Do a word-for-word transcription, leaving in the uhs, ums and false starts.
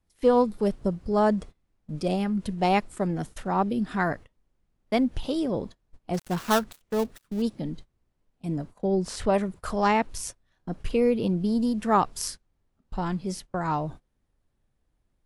filled with the blood dammed back from the throbbing heart, then paled as the heart strokes weakened, and the cold sweat of collapse appeared in beady drops upon his brow.